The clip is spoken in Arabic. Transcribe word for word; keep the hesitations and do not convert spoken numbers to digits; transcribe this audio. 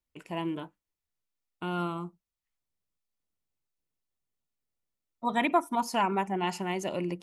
الكلام ده. اه. وغريبة في مصر عامة، عشان عايزة اقولك